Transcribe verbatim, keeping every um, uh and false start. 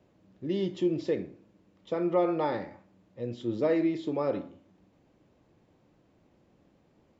Lee Choon Seng, Chandran Nair and Suzairhe Sumari.